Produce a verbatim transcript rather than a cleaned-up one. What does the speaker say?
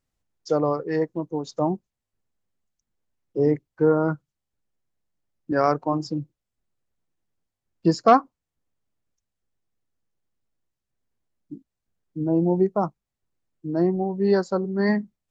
चलो एक मैं पूछता हूँ। एक अ, यार कौन सी, किसका, नई मूवी का। नई मूवी असल में